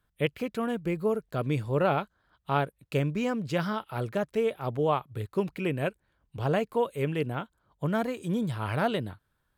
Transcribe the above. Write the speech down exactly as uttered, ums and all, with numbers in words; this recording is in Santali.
ᱮᱴᱠᱮᱴᱚᱬᱮ ᱵᱮᱜᱚᱨ ᱠᱟᱹᱢᱤᱦᱚᱨᱟ ᱟᱨ ᱠᱮᱢᱵᱤᱭᱟᱢ ᱡᱟᱦᱟᱸ ᱟᱞᱜᱟᱛᱮ ᱟᱵᱚᱣᱟᱜ ᱵᱷᱮᱠᱩᱢ ᱠᱞᱤᱱᱟᱨ ᱵᱷᱟᱹᱞᱟᱹᱭ ᱠᱚ ᱮᱢ ᱞᱮᱱᱟ ᱚᱱᱟᱨᱮ ᱤᱧᱤᱧ ᱦᱟᱦᱟᱲᱟ ᱞᱮᱱᱟ ᱾